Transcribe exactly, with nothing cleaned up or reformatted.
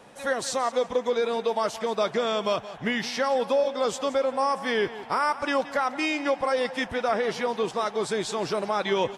Defensável para o goleirão do Vascão da Gama, Michel Douglas, número nove, abre o caminho para a equipe da região dos Lagos em São Januário.